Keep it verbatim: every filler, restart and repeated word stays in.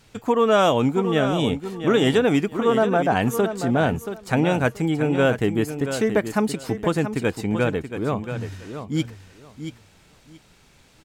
코로나 언급량이 물론 예전에 위드 코로나마다 안 썼지만 작년 같은 기간과 대비했을 때 칠백삼십구 퍼센트가 증가를 했고요. 이